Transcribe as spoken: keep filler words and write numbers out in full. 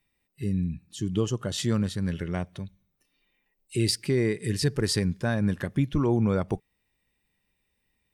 en sus dos ocasiones en el relato, es que él se presenta en el capítulo uno de Apocalipsis